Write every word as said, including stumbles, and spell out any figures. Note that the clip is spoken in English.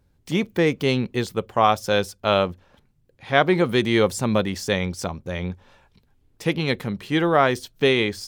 Deepfaking is the process of having a video of somebody saying something, taking a computerized face